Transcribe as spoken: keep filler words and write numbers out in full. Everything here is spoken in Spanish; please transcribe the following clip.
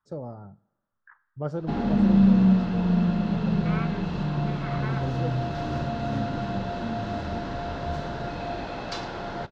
Eso va, va a ser un, va a ser un